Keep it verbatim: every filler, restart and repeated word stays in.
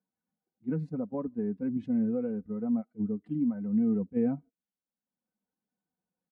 Gracias al aporte de tres millones de dólares del programa Euroclima de la Unión Europea,